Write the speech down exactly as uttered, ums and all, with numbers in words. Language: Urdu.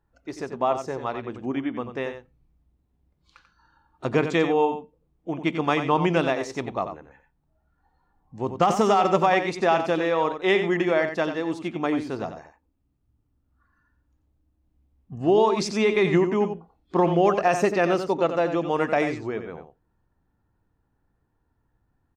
اس اعتبار سے ہماری مجبوری بھی بنتے ہیں، اگرچہ وہ ان کی کمائی نامینل ہے اس کے مقابلے میں، وہ دس ہزار دفعہ ایک اشتہار چلے اور ایک ویڈیو ایڈ چل جائے، اس کی کمائی اس سے زیادہ ہے۔ وہ اس لیے کہ یوٹیوب پروموٹ ایسے چینلز کو کرتا ہے جو مونیٹائز ہوئے ہوئے ہوں۔